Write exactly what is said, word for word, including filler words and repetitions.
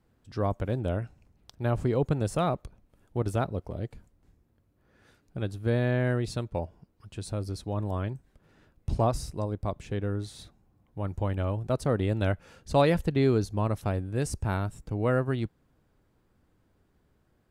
Drop it in there. Now if we open this up, what does that look like? And it's very simple. It just has this one line plus Lollipop Shaders one point oh. That's already in there. So all you have to do is modify this path to wherever you